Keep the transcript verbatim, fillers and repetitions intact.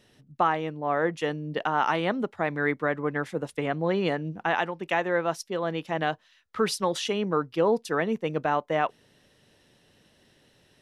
by and large. And uh, I am the primary breadwinner for the family. And I, I don't think either of us feel any kind of personal shame or guilt or anything about that.